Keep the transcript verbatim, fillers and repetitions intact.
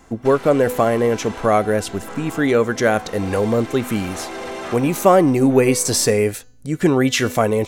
work on their financial progress with fee-free overdraft and no monthly fees. When you find new ways to save, you can reach your financial